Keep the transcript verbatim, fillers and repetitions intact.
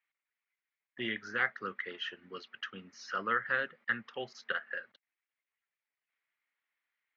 The exact location was between Cellar Head and Tolsta Head.